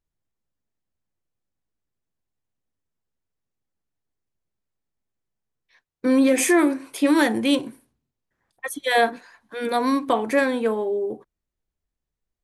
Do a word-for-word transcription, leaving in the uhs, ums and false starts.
嗯，也是挺稳定，而且嗯能保证有